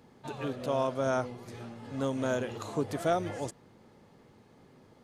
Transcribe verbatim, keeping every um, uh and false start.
utav eh, nummer sjuttiofem. Och